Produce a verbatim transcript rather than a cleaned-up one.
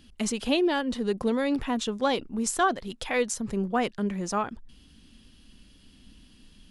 As he came out into the glimmering patch of light, we saw that he carried something white under his arm.